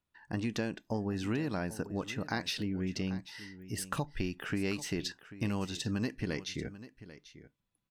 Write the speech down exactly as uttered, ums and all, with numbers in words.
And you don't always realize that what you're actually reading is copy created in order to manipulate you.